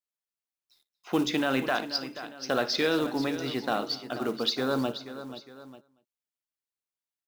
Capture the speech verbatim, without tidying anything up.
Funcionalitats. Selecció de documents digitals. Agrupació de materials.